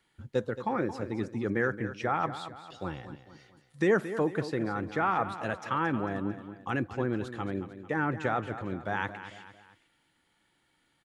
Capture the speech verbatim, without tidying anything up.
that they're calling this, I think, is the American Jobs Plan. They're focusing on jobs at a time when unemployment is coming down, jobs are coming back.